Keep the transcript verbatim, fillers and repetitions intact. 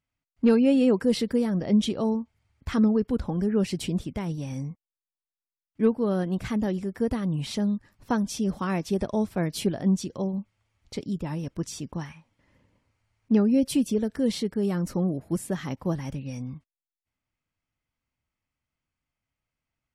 纽约也有各式各样的 N G O， 他们为不同的弱势群体代言。如果你看到一个哥大女生放弃华尔街的 offer 去了 N G O， 这一点也不奇怪。纽约聚集了各式各样从五湖四海过来的人。